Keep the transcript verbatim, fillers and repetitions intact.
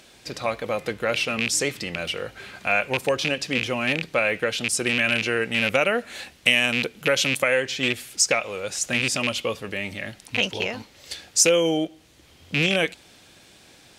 to talk about the Gresham safety measure. Uh, we're fortunate to be joined by Gresham City Manager Nina Vetter and Gresham Fire Chief Scott Lewis. Thank you so much both for being here. Thank you. So, Nina,